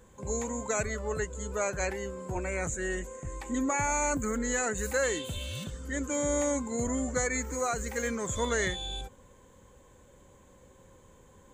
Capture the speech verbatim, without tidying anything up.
গৰু গাড়ী বোলে কিবা গাড়ী বনাই আছে ইমান ধুনীয়া হৈছে দেই কিন্তু গৰু গাড়ীটো আজিকালি নচলে